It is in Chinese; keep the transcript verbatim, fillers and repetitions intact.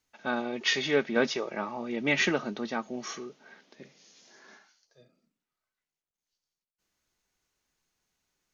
呃持续了比较久，然后也面试了很多家公司。对。